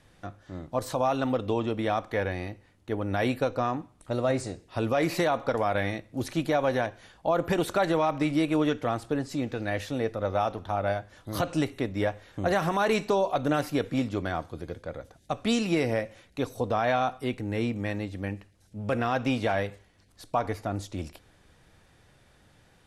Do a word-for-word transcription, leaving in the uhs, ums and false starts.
और सवाल नंबर दो जो भी आप कह रहे हैं कि वो नाई का काम हलवाई से हलवाई से आप करवा रहे हैं, उसकी क्या वजह है? और फिर उसका जवाब दीजिए कि वो जो ट्रांसपेरेंसी इंटरनेशनल एतराज़ात उठा रहा है, खत लिख के दिया। अच्छा, हमारी तो अदना सी अपील जो मैं आपको जिक्र कर रहा था, अपील ये है कि खुदाया एक नई मैनेजमेंट बना दी जाए पाकिस्तान स्टील की।